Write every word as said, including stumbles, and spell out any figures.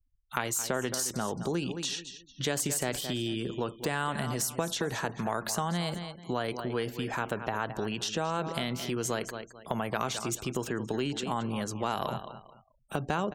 I started to smell bleach. Jesse said he looked down and his sweatshirt had marks on it, like if you have a bad bleach job, and he was like, oh my gosh, these people threw bleach on me as well. About